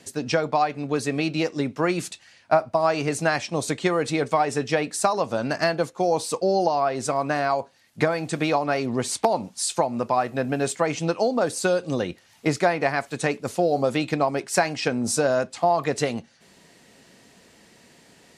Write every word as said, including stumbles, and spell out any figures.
that Joe Biden was immediately briefed uh, by his national security advisor, Jake Sullivan. And, of course, all eyes are now going to be on a response from the Biden administration that almost certainly is going to have to take the form of economic sanctions uh, targeting